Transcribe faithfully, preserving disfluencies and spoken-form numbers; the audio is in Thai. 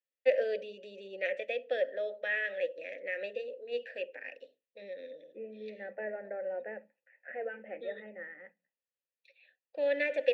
เออ เออ ดี ๆ ๆ นะ จะได้เปิดโลกบ้าง อะไรอย่างเงี้ย น้าไม่ได้ ไม่เคยไป อืม ดี น้าไปลอนดอนแล้วแบบ ใครวางแผนอืม เที่ยวให้น้า? ก็น่าจะเป็น